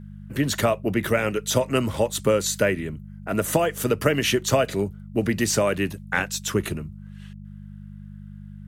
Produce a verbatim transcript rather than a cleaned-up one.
Champions Cup will be crowned at Tottenham Hotspur Stadium, and the fight for the Premiership title will be decided at Twickenham.